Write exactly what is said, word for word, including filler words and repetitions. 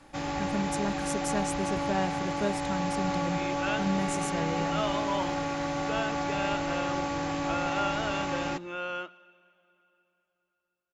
and from its lack of success this affair for the first time seemed to him unnecessary and